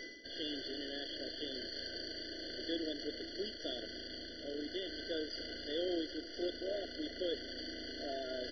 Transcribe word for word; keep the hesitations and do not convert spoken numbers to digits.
Chains, international chains. The good ones with the cleats on them. Well, we did because they always would slip off. We put uh,